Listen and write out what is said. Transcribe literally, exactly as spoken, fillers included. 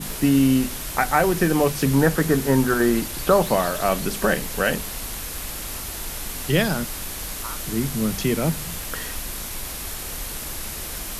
the I, I would say the most significant injury so far of the spring, right? Yeah. Lee, you want to tee it up?